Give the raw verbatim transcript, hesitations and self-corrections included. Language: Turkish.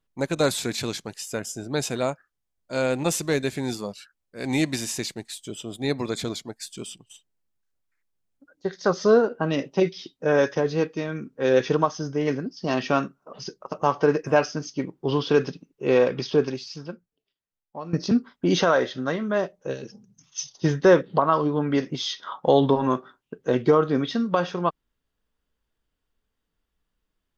Ne kadar süre çalışmak istersiniz? Mesela e, nasıl bir hedefiniz var? E, niye bizi seçmek istiyorsunuz? Niye burada çalışmak istiyorsunuz? Açıkçası hani tek e, tercih ettiğim e, firma siz değildiniz. Yani şu an takdir edersiniz ki uzun süredir e, bir süredir işsizim. Onun için bir iş arayışındayım ve e, sizde bana uygun bir iş olduğunu e, gördüğüm için başvurmak